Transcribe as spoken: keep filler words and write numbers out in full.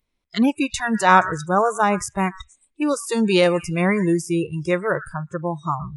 And if he turns out as well as I expect, he will soon be able to marry Lucy and give her a comfortable home.